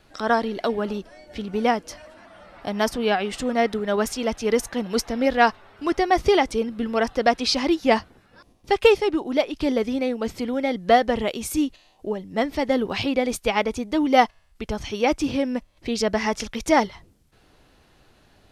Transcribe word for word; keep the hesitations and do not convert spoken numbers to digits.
القرار الأول في البلاد. الناس يعيشون دون وسيلة رزق مستمرة متمثلة بالمرتبات الشهرية، فكيف بأولئك الذين يمثلون الباب الرئيسي والمنفذ الوحيد لاستعادة الدولة بتضحياتهم في جبهات القتال؟